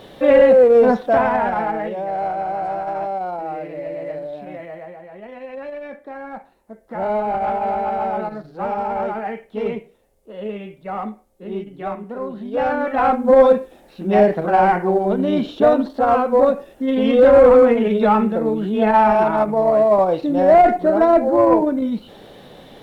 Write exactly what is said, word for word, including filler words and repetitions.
казаки, идем, идем, друзья, домой, смерть врагу несем с собой, идем, идем, друзья, домой, смерть врагу несем.